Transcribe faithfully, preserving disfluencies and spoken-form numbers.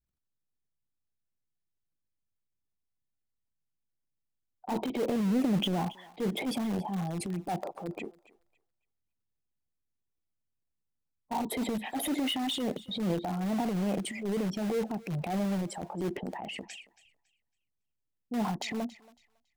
哦，对对，哎，你怎么知道？对，脆香油它好像就是带可可脂。哦，脆脆，啊，脆脆鲨是是哪个？好像它里面就是有点像威化饼干的那个巧克力品牌，是不是？那个好吃吗？